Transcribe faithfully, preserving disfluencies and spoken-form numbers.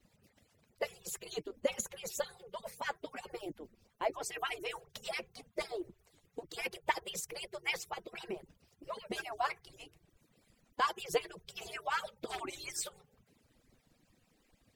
Tem escrito descrição do faturamento. Aí você vai ver o que é que tem, o que é que está descrito nesse faturamento. No meu aqui, está dizendo que eu autorizo